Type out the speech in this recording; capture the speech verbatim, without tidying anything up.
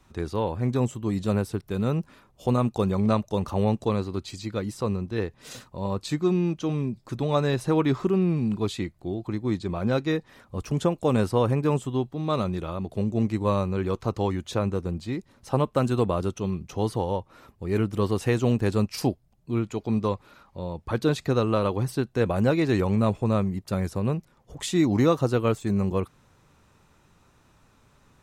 돼서 행정수도 이전했을 때는 호남권, 영남권, 강원권에서도 지지가 있었는데 어, 지금 좀 그동안의 세월이 흐른 것이 있고 그리고 이제 만약에 어, 충청권에서 행정수도뿐만 아니라 뭐 공공기관을 여타 더 유치한다든지 산업단지도 마저 좀 줘서 뭐 예를 들어서 세종, 대전, 축을 조금 더 어, 발전시켜달라고 했을 때 만약에 이제 영남, 호남 입장에서는 혹시 우리가 가져갈 수 있는 걸